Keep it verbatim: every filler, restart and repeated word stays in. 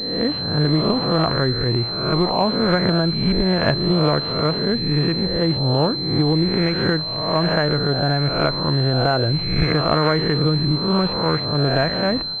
and the results are not very pretty. I would also recommend keeping it at semi-large thrusters, because if you place more, you will need to make sure the front side of your dynamic platform is in balance, because otherwise there's going to be too much force on the back side,